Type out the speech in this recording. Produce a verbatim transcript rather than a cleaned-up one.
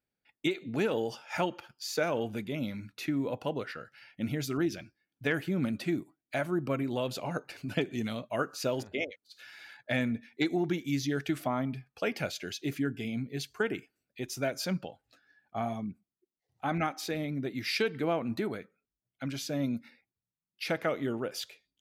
it will help sell the game to a publisher. And here's the reason. They're human too. Everybody loves art. You know, art sells mm-hmm. games. And it will be easier to find playtesters if your game is pretty. It's that simple. Um, I'm not saying that you should go out and do it. I'm just saying check out your risk.